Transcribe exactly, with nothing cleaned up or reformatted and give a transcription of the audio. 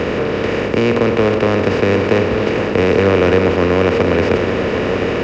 y con todo, todo antecedente eh, evaluaremos o no la formalización.